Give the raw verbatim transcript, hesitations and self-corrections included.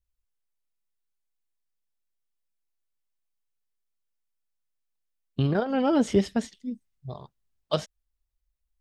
No, no, no, sí es fácil. No. O